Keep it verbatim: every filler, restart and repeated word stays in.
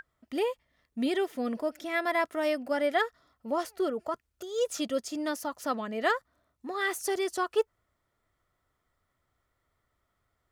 ले मेरो फोनको क्यामेरा प्रयोग गरेर वस्तुहरू कति छिटो चिन्न सक्छ भनेर म आश्चर्यचकित